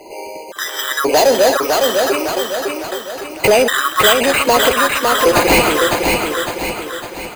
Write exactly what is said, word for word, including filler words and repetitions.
Kleine, kleine smaken, smaken.